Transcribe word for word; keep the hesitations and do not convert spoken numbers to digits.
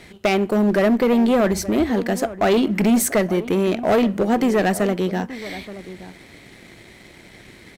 Pan को हम गरम करेंगे और इसमें हल्का सा ऑयल ग्रीस कर देते हैं। ऑयल बहुत ही ज़रा सा लगेगा।